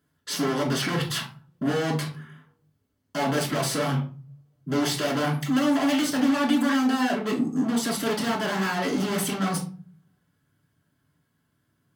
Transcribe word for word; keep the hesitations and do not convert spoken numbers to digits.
svåre beslut vård, arbetsplatser, bostäder. Men om, om vi lyssnar, vi hörde ju vår andra bostadsföreträdare här ge sin